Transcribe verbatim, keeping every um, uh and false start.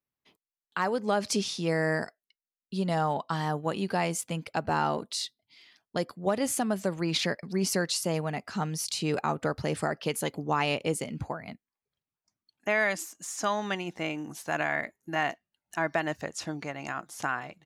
I would love to hear, you know, uh, what you guys think about, like, what does some of the research research say when it comes to outdoor play for our kids? Like, why it is important? There are so many things that are that are benefits from getting outside.